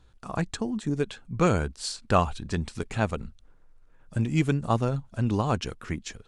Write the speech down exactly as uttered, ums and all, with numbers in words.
I told you that birds darted into the cavern, and even other and larger creatures.